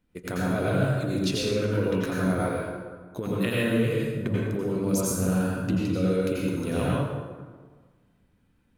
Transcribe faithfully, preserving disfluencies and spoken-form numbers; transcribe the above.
I kamera i cal me kamera kun en dong pol mosana dit loyo ki kunyago.